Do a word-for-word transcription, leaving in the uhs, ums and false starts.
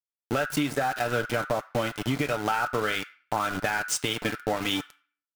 let's use that as a jump off point. If you could elaborate on that statement for me,